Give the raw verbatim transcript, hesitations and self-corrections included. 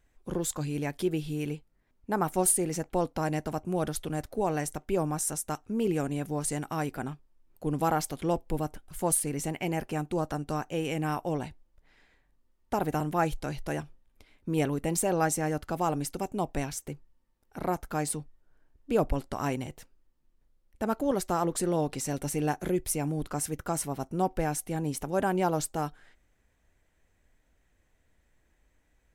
ruskohiili ja kivihiili. Nämä fossiiliset polttoaineet ovat muodostuneet kuolleista biomassasta miljoonien vuosien aikana. Kun varastot loppuvat, fossiilisen energian tuotantoa ei enää ole. Tarvitaan vaihtoehtoja, mieluiten sellaisia, jotka valmistuvat nopeasti. Ratkaisu: biopolttoaineet. Tämä kuulostaa aluksi loogiselta, sillä rypsi ja muut kasvit kasvavat nopeasti ja niistä voidaan jalostaa